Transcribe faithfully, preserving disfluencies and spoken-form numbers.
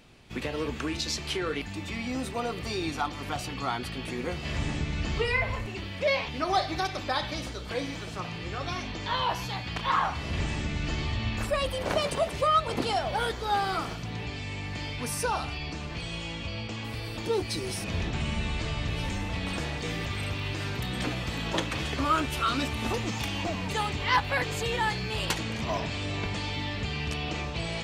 We got a little breach of security. Did you use one of these on Professor Grimes' computer? Where have you been? You know what? You got the bad case of the crazies or something. You know that? Oh, shut up! Crazy bitch, what's wrong with you? Edgar! What's up? Bitches. Come on, Thomas. Don't ever cheat on me! Oh.